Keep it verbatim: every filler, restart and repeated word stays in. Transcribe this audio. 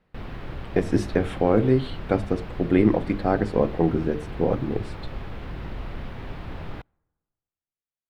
Es ist erfreulich, dass das Problem auf die Tagesordnung gesetzt worden ist.